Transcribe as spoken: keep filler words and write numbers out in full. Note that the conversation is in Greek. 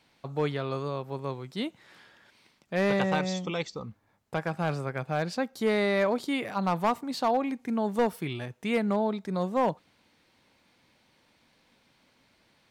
αμπόγιαλο εδώ, από εδώ, από εκεί. Τα ε, καθάρισες τουλάχιστον. Τα καθάρισα, τα καθάρισα και όχι, αναβάθμισα όλη την οδό, φίλε. Τι εννοώ όλη την οδό?